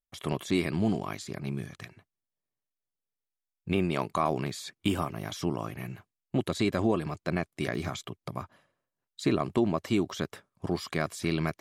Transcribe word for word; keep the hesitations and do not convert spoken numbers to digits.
astunut siihen munuaisiani myöten. Ninni on kaunis, ihana ja suloinen, mutta siitä huolimatta nätti ja ihastuttava. Sillä on tummat hiukset, ruskeat silmät